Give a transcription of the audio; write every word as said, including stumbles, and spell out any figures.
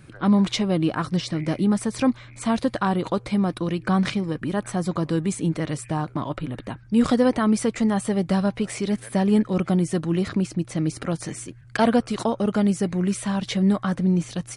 ამომრჩეველი აღნიშნავდა იმასაც, რომ საერთოდ არ იყო თემატური განხილვები, რაც საზოგადოების ინტერესს დააკმაყოფილებდა. მიუხედავად ამისა, ჩვენ ასევე დავაფიქსირეთ ძალიან ორგანიზებული ხმის მიცემის პროცესი. კარგად იყო ორგანიზებული საარჩევნო ადმინისტრაცია.